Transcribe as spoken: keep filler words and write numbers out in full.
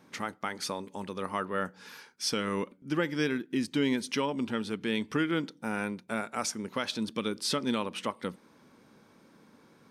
track banks on, onto their hardware. So the regulator is doing its job in terms of being prudent and uh, asking the questions, but it's certainly not obstructive.